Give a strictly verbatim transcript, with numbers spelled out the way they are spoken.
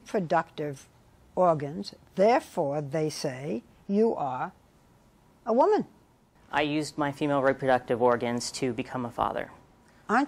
productive organs. Therefore, they say, you are a woman. I used my female reproductive organs to become a father. Aren't